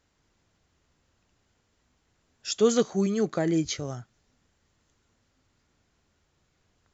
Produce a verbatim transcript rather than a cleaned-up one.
что за хуйню колечила